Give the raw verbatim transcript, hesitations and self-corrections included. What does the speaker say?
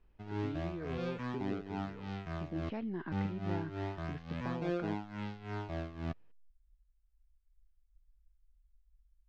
И э, изначально Акрида выступала как